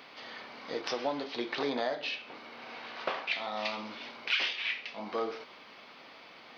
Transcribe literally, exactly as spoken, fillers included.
It's a wonderfully clean edge um, on both